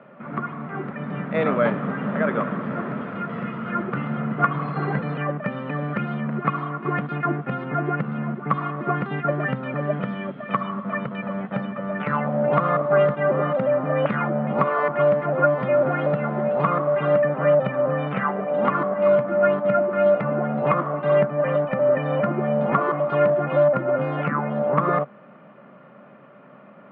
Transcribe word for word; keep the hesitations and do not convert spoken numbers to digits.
Anyway, I gotta go.